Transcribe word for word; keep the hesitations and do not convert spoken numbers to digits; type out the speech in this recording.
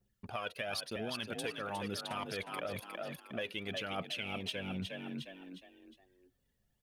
podcast, the one in particular on this topic of, of making a job change and